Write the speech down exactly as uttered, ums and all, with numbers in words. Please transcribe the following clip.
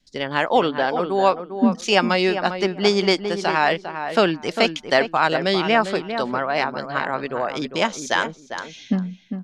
i den här åldern. Och då, och då ser man ju att det blir lite så här följdeffekter på alla möjliga sjukdomar, och även här har vi då I B S. Mm.